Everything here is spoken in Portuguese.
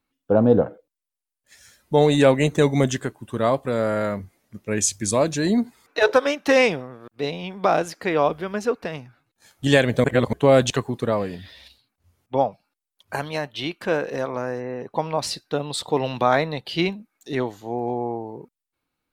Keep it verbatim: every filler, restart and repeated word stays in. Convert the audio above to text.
para melhor. Bom, e alguém tem alguma dica cultural para para esse episódio aí? Eu também tenho, bem básica e óbvia, mas eu tenho. Guilherme, então, pega com a tua dica cultural aí. Bom, a minha dica, ela é, como nós citamos Columbine aqui, eu vou